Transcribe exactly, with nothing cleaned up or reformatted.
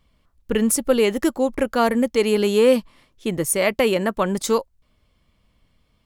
Principal எதுக்கு கூப்டிருக்காருன்னு தெரியலையே, இந்த சேட்ட என்ன பண்ணுச்சோ?